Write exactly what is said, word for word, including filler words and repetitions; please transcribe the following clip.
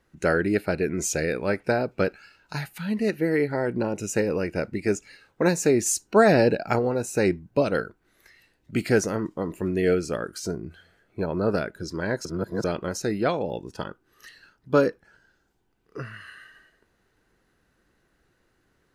dirty if I didn't say it like that, but I find it very hard not to say it like that, because when I say spread, I want to say butter, because I'm I'm from the Ozarks, and y'all know that because my accent is out, and I say y'all all the time. But